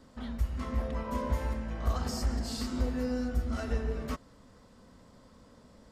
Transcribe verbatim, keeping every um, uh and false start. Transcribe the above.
Ah saçların alev.